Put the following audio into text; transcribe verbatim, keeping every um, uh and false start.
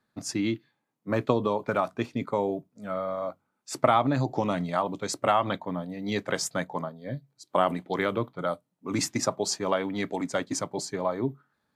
metódou, teda technikou e, správneho konania, alebo to je správne konanie, nie trestné konanie, správny poriadok, teda listy sa posielajú, nie policajti sa posielajú.